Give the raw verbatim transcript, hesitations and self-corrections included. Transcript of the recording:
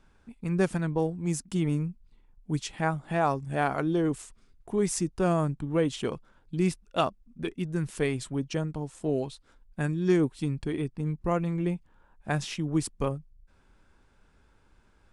indefinable misgiving, which had held her aloof. Chrissy turned to Rachel, lifted up the hidden face with gentle force, and looked into it imploringly as she whispered,